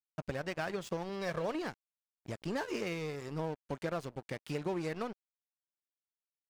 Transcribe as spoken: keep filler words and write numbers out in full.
las peleas de gallos son erróneas. Y aquí nadie, no, ¿por qué razón? Porque aquí el gobierno